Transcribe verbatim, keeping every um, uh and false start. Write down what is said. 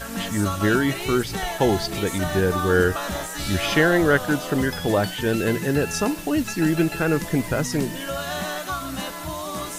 your very first post that you did where you're sharing records from your collection, and, and at some points you're even kind of confessing